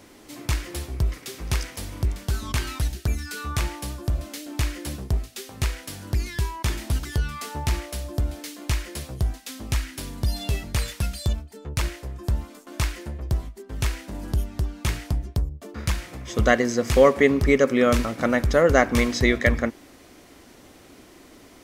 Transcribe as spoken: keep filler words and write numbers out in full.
So that is the four pin P W M connector. That means you can connect